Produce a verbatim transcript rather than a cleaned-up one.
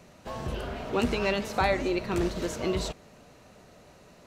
One thing that inspired me to come into this industry